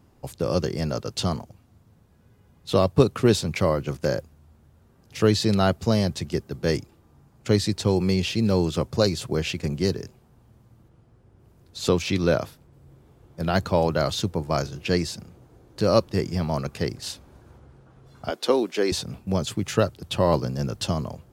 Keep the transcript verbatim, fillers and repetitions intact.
off the other end of the tunnel. So I put Chris in charge of that. Tracy and I planned to get the bait. Tracy told me she knows a place where she can get it. So she left, and I called our supervisor, Jason, to update him on the case. I told Jason once we trapped the Tarlin in the tunnel,